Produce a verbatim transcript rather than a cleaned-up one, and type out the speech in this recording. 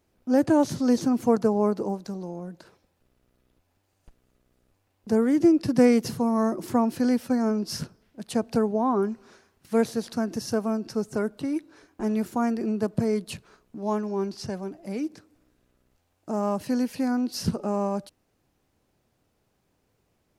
Let us listen for the word of the Lord. The reading today is for, from Philippians chapter one, verses twenty-seven to thirty, and you find in the page eleven seventy-eight. Uh, Philippians uh,